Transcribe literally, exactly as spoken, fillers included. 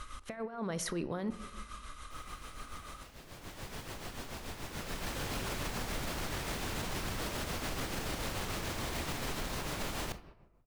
Farewell, my sweet one.